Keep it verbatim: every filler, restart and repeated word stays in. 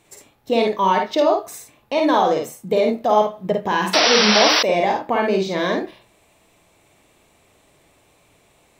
Can artichokes and olives. Then top the pasta with more feta, parmesan,